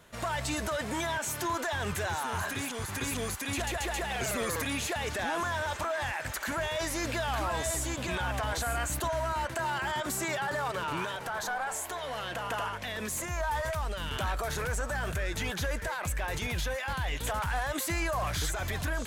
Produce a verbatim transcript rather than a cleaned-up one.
Паті до Дня студента! Зустрічайте мегапроект Crazy Girls! Наташа Ростова та ем сі Альона! Наташа Ростова та ем сі Альона! Також резиденти діджей Тарська, діджей Альт та ем сі Йош! За підтримки